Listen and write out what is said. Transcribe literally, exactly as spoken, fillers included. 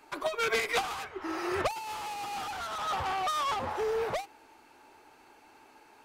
Come mi